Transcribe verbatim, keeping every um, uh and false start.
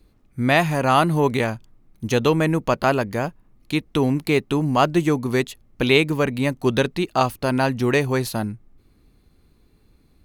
ਮੈਂ ਹੈਰਾਨ ਹੋ ਗਿਆ ਜਦੋਂ ਮੈਨੂੰ ਪਤਾ ਲੱਗਾ ਕਿ ਧੂਮਕੇਤੂ ਮੱਧ ਯੁੱਗ ਵਿੱਚ ਪਲੇਗ ਵਰਗੀਆਂ ਕੁਦਰਤੀ ਆਫ਼ਤਾਂ ਨਾਲ ਜੁੜੇ ਹੋਏ ਸਨ।